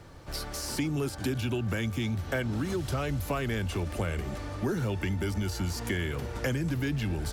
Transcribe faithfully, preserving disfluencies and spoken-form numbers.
Seamless digital banking and real-time financial planning. We're helping businesses scale and individuals